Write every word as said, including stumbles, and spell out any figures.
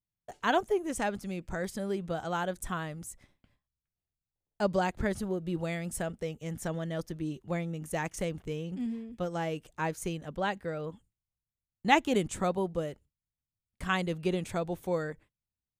I don't think this happened to me personally, but a lot of times a black person would be wearing something and someone else would be wearing the exact same thing. Mm-hmm. But like I've seen a black girl not get in trouble, but kind of get in trouble for